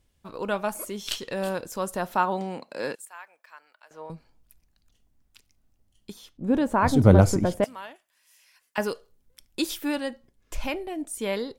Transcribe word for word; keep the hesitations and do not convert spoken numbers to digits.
oder was ich äh, so aus der Erfahrung äh, sagen kann. Also ich würde sagen, das überlasse ich mal. Also ich würde tendenziell